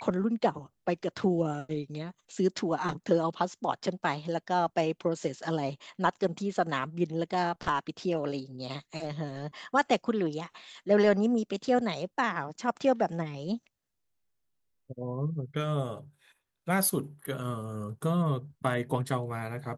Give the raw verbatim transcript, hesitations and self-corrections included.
คนรุ่นเก่าไปกับทัวร์อะไรอย่างเงี้ยซื้อทัวร์อ่ะเธอเอาพาสปอร์ตฉันไปแล้วก็ไป process อะไรนัดกันที่สนามบินแล้วก็พาไปเที่ยวอะไรอย่างเงี้ยเออฮะว่าแต่คุณหลุยอะเร็วๆนี้มีไปเที่ยวไหนเปล่าชอบเที่ยวแบบไหนอ๋อก็ล่าสุดก็เออก็ไปกวางโจวมานะครับ